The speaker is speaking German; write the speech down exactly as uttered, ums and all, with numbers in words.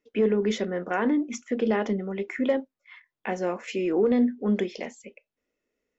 biologischer Membranen ist für geladene Moleküle, also auch für Ionen, undurchlässig.